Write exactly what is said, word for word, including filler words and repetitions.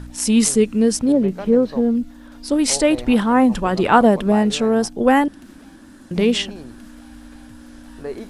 Seasickness nearly killed him, so he stayed behind while the other adventurers went to the foundation.